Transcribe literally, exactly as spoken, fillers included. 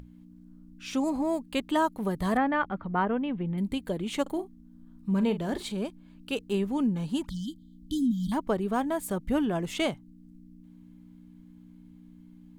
શું હું કેટલાક વધારાના અખબારોની વિનંતી કરી શકું? મને ડર છે કે એવું નહીં થાય તો મારા પરિવારના સભ્યો લડશે.